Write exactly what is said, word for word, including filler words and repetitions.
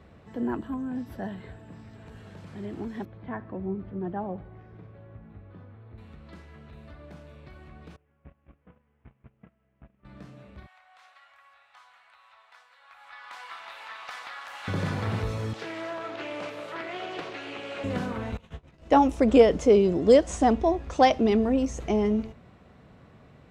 open up hard, so I didn't want to have to tackle one for my dog. Don't forget to live simple, collect memories, and